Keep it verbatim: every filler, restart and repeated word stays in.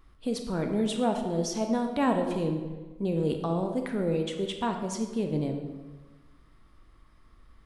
His partner's roughness had knocked out of him nearly all the courage which Bacchus had given him.